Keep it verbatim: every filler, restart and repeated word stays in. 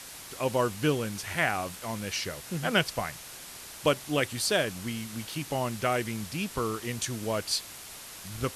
of our villains have on this show, mm-hmm. and that's fine. But like you said, we, we keep on diving deeper into what the